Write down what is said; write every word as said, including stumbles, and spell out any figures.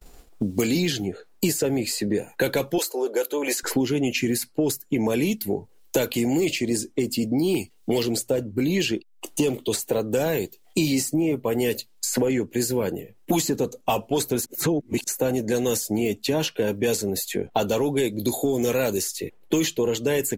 ближних и самих себя. Как апостолы готовились к служению через пост и молитву, так и мы через эти дни можем стать ближе к тем, кто страдает, и яснее понять свое призвание. Пусть этот апостольский долг станет для нас не тяжкой обязанностью, а дорогой к духовной радости, той, что рождается